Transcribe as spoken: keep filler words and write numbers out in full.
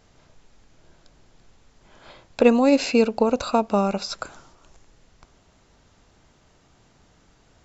прямой эфир город хабаровск